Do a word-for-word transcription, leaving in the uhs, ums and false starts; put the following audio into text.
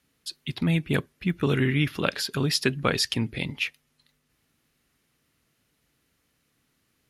It may be a pupillary reflex elicited by skin pinch.